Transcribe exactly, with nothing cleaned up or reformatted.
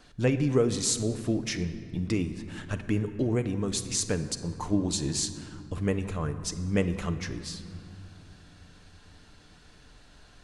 Lady Rose's small fortune, indeed, had been already mostly spent on causes of many kinds in many countries.